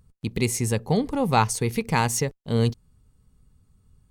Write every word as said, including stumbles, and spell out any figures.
e precisa comprovar sua eficácia antes